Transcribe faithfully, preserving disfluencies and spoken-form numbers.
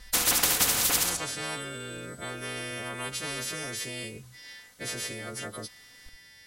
Eso sí, eso sí, otra cosa.